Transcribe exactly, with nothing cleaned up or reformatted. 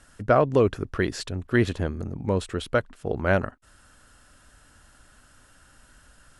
He bowed low to the priest and greeted him in the most respectful manner.